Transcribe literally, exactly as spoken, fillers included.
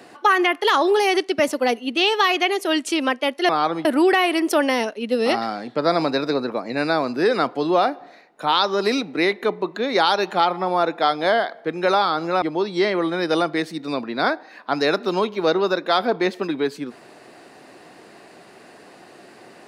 அப்ப அந்த இடத்துல அவங்கள எதிர்த்து பேசக்கூடாது. இதே வாய் தானே சொல்லிச்சு மற்ற இடத்துல ரூடா இருன்னு சொன்ன இதுவு. இப்பதான் நம்ம அந்த இடத்துக்கு வந்திருக்கோம். என்னன்னா வந்து நான் பொதுவா காதலில் பிரேக்கப்புக்கு யாரு காரணமா இருக்காங்க, பெண்களா ஆண்களா போது ஏன் இவ்வளவு நேரம் இதெல்லாம் பேசிக்கிட்டு இருந்தோம் அப்படின்னா அந்த இடத்தை நோக்கி வருவதற்காக பேஸ்மெண்ட்டுக்கு பேசிக்கிட்டு